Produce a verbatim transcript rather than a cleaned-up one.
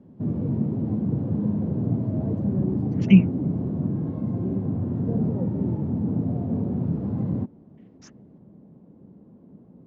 Sim.